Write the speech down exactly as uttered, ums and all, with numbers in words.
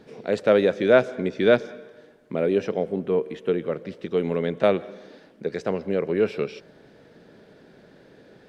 a esta bella ciudad, mi ciudad, maravilloso conjunto histórico, artístico y monumental del que estamos muy orgullosos.